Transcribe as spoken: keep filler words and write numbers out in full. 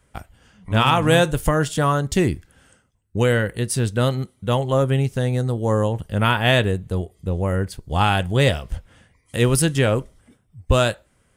Now, mm-hmm. I read the First John two, where it says, don't don't love anything in the world, and I added the the words, wide web. It was a joke, but